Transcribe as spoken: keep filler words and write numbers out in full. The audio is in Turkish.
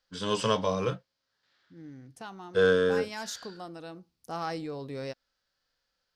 Rizosuna bağlı. Hmm, tamam. Ben Ee, yaş kullanırım. Daha iyi oluyor ya.